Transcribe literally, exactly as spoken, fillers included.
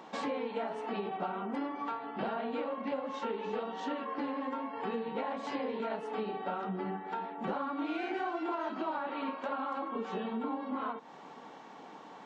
Șeiască pamă, da eu beau și joc și cânt, câdea șeiască pamă, da mereu mă doare capul și nu mă